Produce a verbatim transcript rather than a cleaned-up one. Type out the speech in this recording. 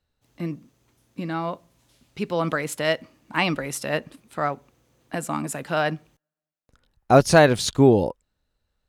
And, you know, people embraced it. I embraced it for a, as long as I could. Outside of school,